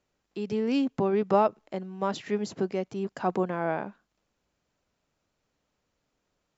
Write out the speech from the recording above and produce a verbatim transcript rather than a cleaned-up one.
Idili Boribap and Mushroom Spaghetti Carbonara